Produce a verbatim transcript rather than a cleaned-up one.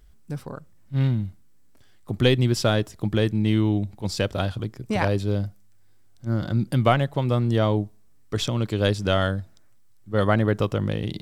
daarvoor. Hmm. Compleet nieuwe site, compleet nieuw concept eigenlijk. Het ja. reizen. Uh, en, en wanneer kwam dan jouw persoonlijke reis daar? Wanneer werd dat daarmee